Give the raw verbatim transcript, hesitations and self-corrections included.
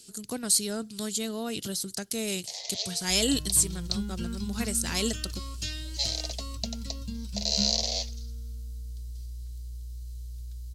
un conocido no llegó y resulta que, que pues a él, encima, no hablando de mujeres, a él le tocó.